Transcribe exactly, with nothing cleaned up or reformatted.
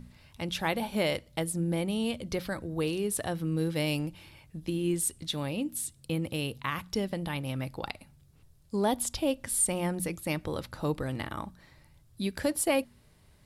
and try to hit as many different ways of moving these joints in an active and dynamic way. Let's take Sam's example of Cobra now. You could say